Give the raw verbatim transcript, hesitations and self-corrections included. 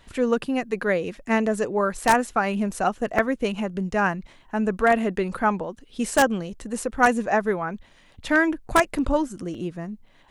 After looking at the grave, and as it were satisfying himself that everything had been done, and the bread had been crumbled, he suddenly, to the surprise of everyone, turned, quite composedly even,